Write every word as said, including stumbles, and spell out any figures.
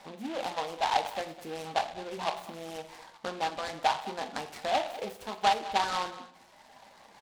and you, Emily, that I've started doing that really helps me remember and document my trips is to write down